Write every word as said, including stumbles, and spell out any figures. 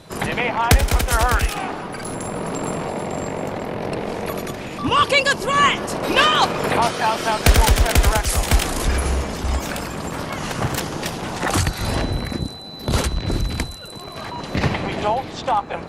They may hide it, but they're hurting. Marking a threat! No! Hostiles out the whole sector rectal. If we don't stop them,